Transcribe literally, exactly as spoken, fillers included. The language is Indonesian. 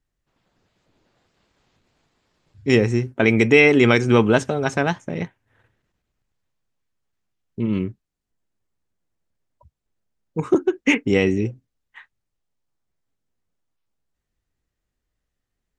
Iya sih, paling gede lima ratus dua belas kalau nggak salah saya. Hmm. Iya sih.